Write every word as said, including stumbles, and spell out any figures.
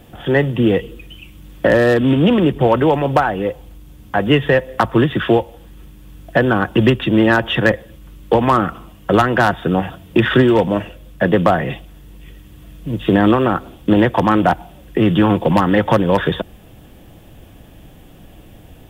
snedie eh minim ni pode wo mobaye agye se a policefo na ebetimi a kire wo ma langas no ifri wo mo ede baye ntina no na me ne commander e di hon koma me call the officer